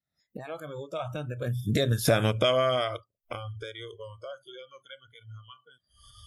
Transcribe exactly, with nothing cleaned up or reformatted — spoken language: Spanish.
Es algo que me gusta bastante, pues, ¿entiendes? O sea, no estaba anterior, cuando estaba estudiando, créeme que jamás